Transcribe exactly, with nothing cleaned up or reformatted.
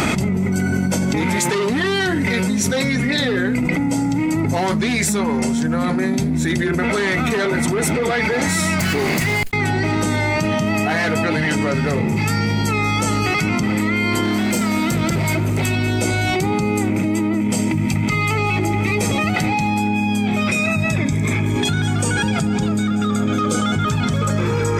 If you stay here, if he stays here on these songs, you know what I mean? See, if you'd have been playing Careless Whisper like this, I had a feeling he was about to go.